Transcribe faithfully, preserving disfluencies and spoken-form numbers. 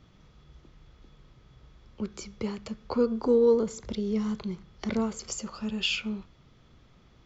у тебя такой голос приятный раз все хорошо